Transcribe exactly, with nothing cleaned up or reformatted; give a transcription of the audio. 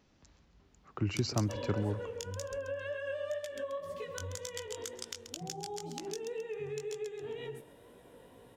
включи санкт-петербург.